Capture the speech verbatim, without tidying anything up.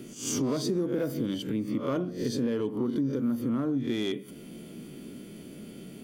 Su base de operaciones principal es el Aeropuerto Internacional de